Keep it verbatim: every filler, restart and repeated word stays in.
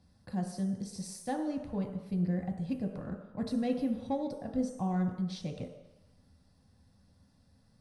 Custom is to steadily point the finger at the hiccuper or to make him hold up his arm and shake it.